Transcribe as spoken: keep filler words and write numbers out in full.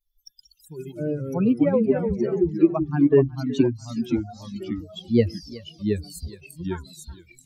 Uh, Olivia will give a hundred. Yes. Yes. Yes. Yes. Yes.